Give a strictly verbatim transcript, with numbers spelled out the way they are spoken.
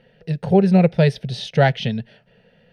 Court is not a place for distraction.